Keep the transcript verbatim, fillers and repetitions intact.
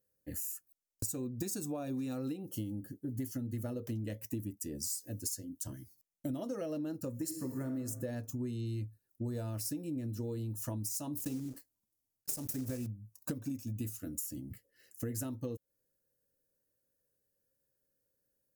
So this is why we are linking different developing activities at the same time. Another element of this program is that we we are singing and drawing from something, something very completely different thing. For example,